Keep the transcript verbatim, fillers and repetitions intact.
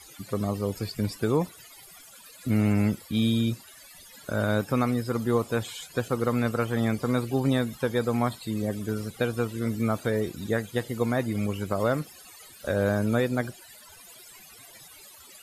to nazwał, coś w tym stylu. I to na mnie zrobiło też, też ogromne wrażenie, natomiast głównie te wiadomości, jakby też ze względu na to, jak, jakiego medium używałem, no jednak